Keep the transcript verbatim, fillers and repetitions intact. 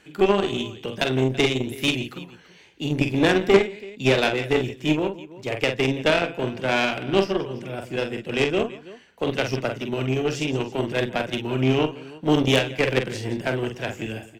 y totalmente incívico, indignante y a la vez delictivo, ya que atenta contra no solo contra la ciudad de Toledo, contra su patrimonio, sino contra el patrimonio mundial que representa nuestra ciudad.